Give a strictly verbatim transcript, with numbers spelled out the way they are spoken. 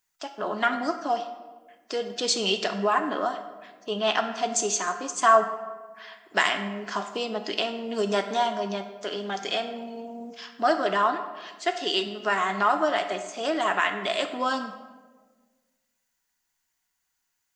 Chắc độ năm bước thôi. Chưa, chưa suy nghĩ chọn quán nữa thì nghe âm thanh xì xào phía sau. Bạn học viên mà tụi em, người Nhật nha, người Nhật tụi mà tụi em mới vừa đón xuất hiện và nói với lại tài xế là bạn để quên